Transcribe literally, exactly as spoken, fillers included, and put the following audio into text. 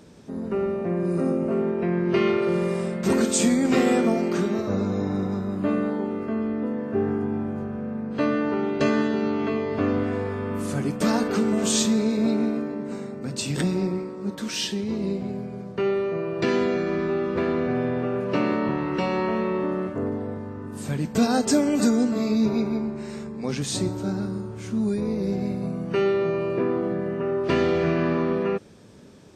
Fallait pas que mon chien m'attirait, me touchait. Fallait pas t'en donner, moi je sais pas jouer.